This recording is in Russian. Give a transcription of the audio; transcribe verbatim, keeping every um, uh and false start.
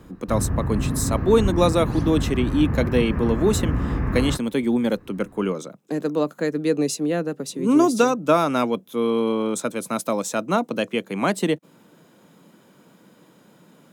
пытался покончить с собой на глазах у дочери, и когда ей было восемь, в конечном итоге умер от туберкулеза. Это была какая-то бедная семья, да, по всей видимости? Ну да, да, она вот, соответственно, осталась одна под опекой матери.